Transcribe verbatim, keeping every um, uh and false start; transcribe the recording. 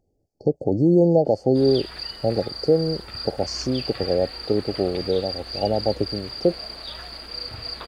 結構有用になんかそういう、なんだろう、県とか市とかがやってるところで、なんか穴場的に結